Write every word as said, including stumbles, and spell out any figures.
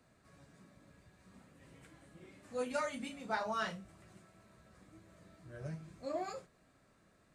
Well, you already beat me by one. Really? Mm-hmm.